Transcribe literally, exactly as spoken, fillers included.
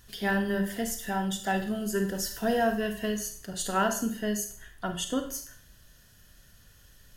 Kernfestveranstaltungen sind das Feuerwehrfest, das Straßenfest am Stutz,